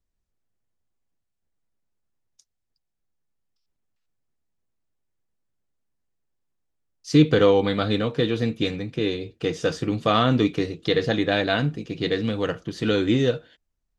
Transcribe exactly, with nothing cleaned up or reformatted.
Sí, pero me imagino que ellos entienden que, que estás triunfando y que quieres salir adelante y que quieres mejorar tu estilo de vida.